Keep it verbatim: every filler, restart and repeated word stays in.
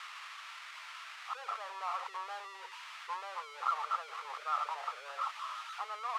Since then, there have been many, many conversations about the metaverse, and a lot